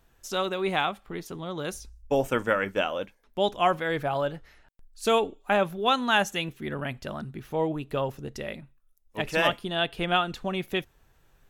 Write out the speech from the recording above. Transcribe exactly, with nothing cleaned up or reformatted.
So that we have pretty similar lists. Both are very valid. Both are very valid. So I have one last thing for you to rank, Dylan, before we go for the day. Okay. Ex Machina came out in twenty fifteen.